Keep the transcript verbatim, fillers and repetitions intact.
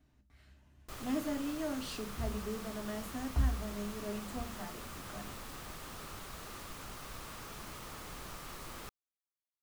نظریه آشوب پدیده بنا مظهر پروانه‌ای را اینطور تعریف می‌کند: